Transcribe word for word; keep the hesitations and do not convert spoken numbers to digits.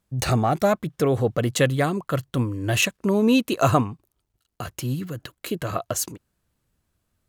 धमातापित्रोः परिचर्यां कर्तुं न शक्नोमीति अहम् अतीव दुःखितः अस्मि।